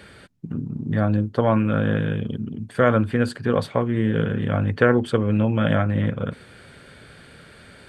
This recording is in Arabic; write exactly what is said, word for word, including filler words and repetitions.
يعني طبعا آه، فعلا في ناس كتير أصحابي آه، يعني تعبوا بسبب إن هم يعني